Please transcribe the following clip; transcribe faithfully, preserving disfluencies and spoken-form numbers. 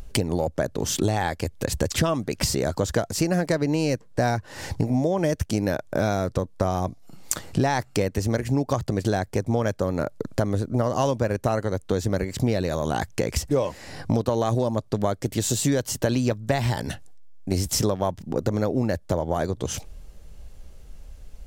lopetuslääkettä, sitä Chumbixia, koska siinähän kävi niin, että niin kuin monetkin ää, tota, lääkkeet, esimerkiksi nukahtamislääkkeet, monet on tämmöiset, ne on alun perin tarkoitettu esimerkiksi mielialalääkkeiksi, mutta ollaan huomattu vaikka, että jos sä syöt sitä liian vähän, niin sit sillä on vaan tämmöinen unettava vaikutus.